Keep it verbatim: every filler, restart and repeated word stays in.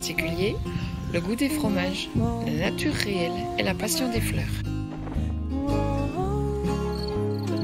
particulier, le goût des fromages, la nature réelle et la passion des fleurs.